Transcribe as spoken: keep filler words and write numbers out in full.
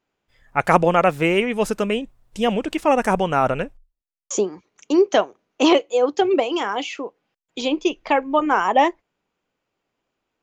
A carbonara veio e você também tinha muito o que falar da carbonara, né? Sim. Então, eu, eu também acho... Gente, carbonara